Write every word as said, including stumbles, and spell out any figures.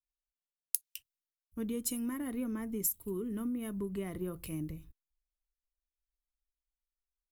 Odiechieng' mar ariyo mar dhi skul, nomiya buge ariyo kende.